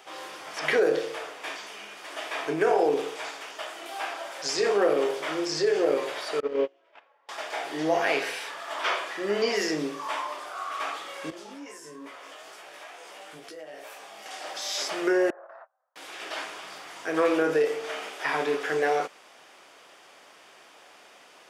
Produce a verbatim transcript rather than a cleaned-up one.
It's good. No. Zero. Zero. So life. Nizm. Nizm. Death. Smell. I don't know the how to pronounce